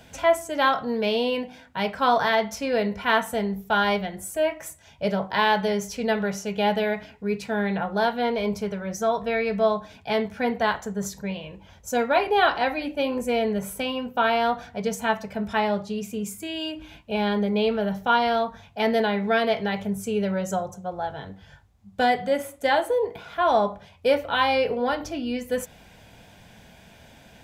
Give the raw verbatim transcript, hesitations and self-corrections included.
Test it out in main. I call add two and pass in five and six. It'll add those two numbers together, return eleven into the result variable, and print that to the screen. So right now everything's in the same file. I just have to compile G C C and the name of the file, and then I run it and I can see the result of eleven. But this doesn't help if I want to use this